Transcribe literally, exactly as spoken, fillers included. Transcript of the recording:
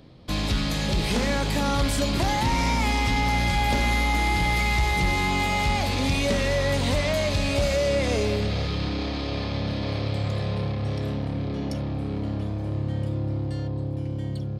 And here comes the pain, yeah, yeah.